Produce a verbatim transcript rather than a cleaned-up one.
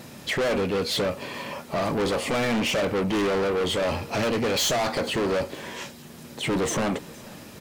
threaded. It's a uh, was a flange type of deal. It was a, I had to get a socket through the through the front